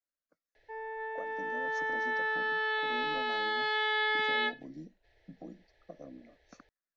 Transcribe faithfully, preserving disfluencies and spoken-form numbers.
Quan tingueu el sofregit a punt, cobriu-lo amb aigua i feu-ho bullir vuit a deu minuts.